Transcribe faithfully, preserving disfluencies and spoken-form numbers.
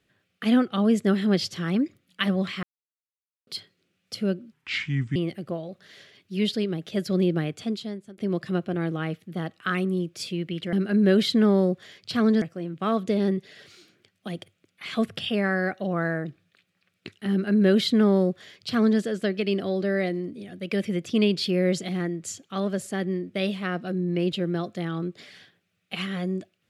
I don't always know how much time I will have to achieving a goal. Usually my kids will need my attention. Something will come up in our life that I need to be um, emotional challenges directly involved in, like healthcare or um, emotional challenges as they're getting older, and you know they go through the teenage years, and all of a sudden they have a major meltdown, and